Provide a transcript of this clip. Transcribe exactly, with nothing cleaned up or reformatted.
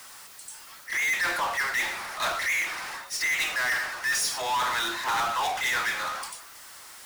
Creative computing agreed, stating that this war will have no clear winner.